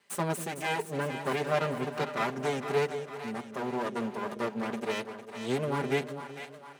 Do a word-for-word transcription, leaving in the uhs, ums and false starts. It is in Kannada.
ಸಮಸ್ಯೆಗೆ ನಂಗೆ ಪರಿಹಾರ ಹುಡುಕಕ್ ಆಗದೆ ಇದ್ರೆ ಮತ್ತವರು ಅದನ್ನ ದೊಡ್ಡದಾಗಿ ಮಾಡಿದ್ರೆ ಏನು ಮಾಡ್ಬೇಕು?